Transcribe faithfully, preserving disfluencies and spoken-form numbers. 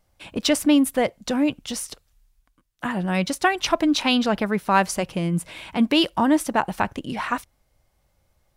It just means that don't just, I don't know, just don't chop and change like every five seconds, and be honest about the fact that you have